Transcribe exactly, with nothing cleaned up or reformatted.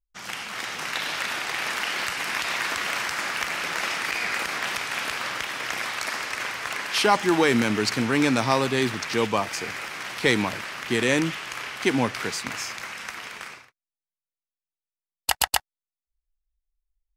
Shop Your Way members can ring in the holidays with Joe Boxer. Kmart. Get in, get more Christmas.